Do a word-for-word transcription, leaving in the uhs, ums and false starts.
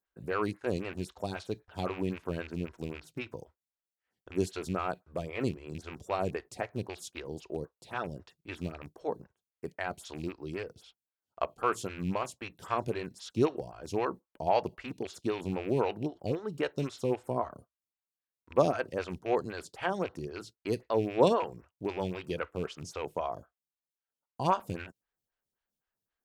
the very thing in his classic How to Win Friends and Influence People. This does not, by any means, imply that technical skills or talent is not important. It absolutely is. A person must be competent skill-wise, or all the people skills in the world will only get them so far. But as important as talent is, it alone will only get a person so far. Often,